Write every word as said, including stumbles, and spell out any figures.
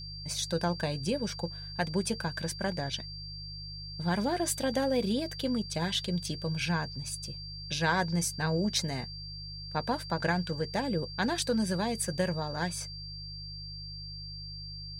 что толкает девушку от бутика к распродаже. Варвара страдала редким и тяжким типом жадности. Жадность научная. Попав по гранту в Италию, она, что называется, дорвалась.